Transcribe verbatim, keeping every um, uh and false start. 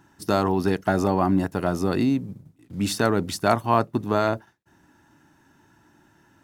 در حوزه قضا و امنیت غذایی بیشتر و بیشتر خواهد بود و